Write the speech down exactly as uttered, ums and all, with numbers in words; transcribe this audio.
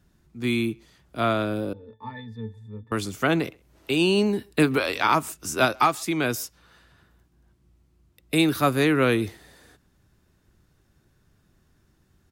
the uh, eyes of the person's friend. Ein af simes ein chaveroi